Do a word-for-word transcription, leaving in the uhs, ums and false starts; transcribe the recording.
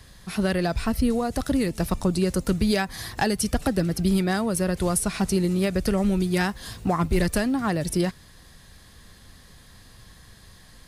محضر الأبحاث وتقرير التفقدية الطبية التي تقدمت بهما وزارة الصحة للنيابة العمومية، معبرة على ارتياح